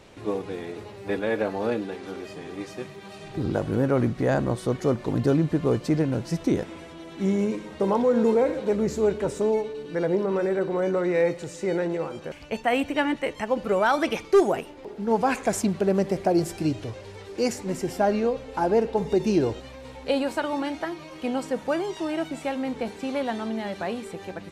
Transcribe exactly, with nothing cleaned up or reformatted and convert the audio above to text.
De, de la era moderna, creo que se dice. La primera Olimpiada, nosotros, el Comité Olímpico de Chile no existía. Y tomamos el lugar de Luis Subercaseaux de la misma manera como él lo había hecho cien años antes. Estadísticamente está comprobado de que estuvo ahí. No basta simplemente estar inscrito, es necesario haber competido. Ellos argumentan que no se puede incluir oficialmente a Chile en la nómina de países que participan.